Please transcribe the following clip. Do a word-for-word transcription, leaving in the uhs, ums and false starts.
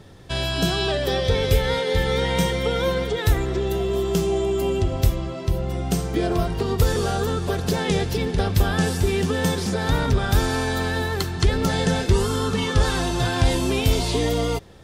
Biar waktu berlalu percaya cinta pasti bersama.